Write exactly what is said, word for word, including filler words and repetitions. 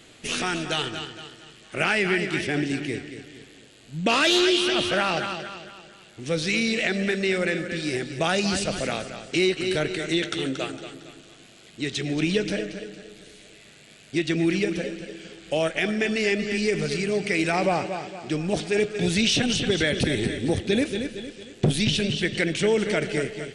खानदान रायविंड की फैमिली के बाईस अफराद वजीर, एमएनए और एमपी हैं। बाईस अफराद एक घर के, एक खानदान। ये जमहूरियत है, ये जमहूरियत है। और एमएनए एमपीए वजीरों के अलावा जो मुख्तलिफ पोजीशंस पे बैठे हैं, मुख्तलिफ पोजीशंस पे कंट्रोल करके